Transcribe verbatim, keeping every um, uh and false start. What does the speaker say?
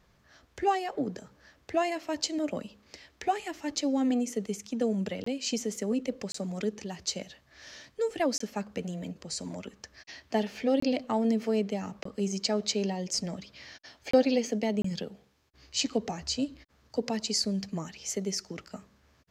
Ploaia udă, ploaia face noroi, ploaia face oamenii să deschidă umbrele și să se uite posomorât la cer. Nu vreau să fac pe nimeni posomorât, dar florile au nevoie de apă, îi ziceau ceilalți nori. Florile să bea din râu. Și copacii? Copacii sunt mari, se descurcă.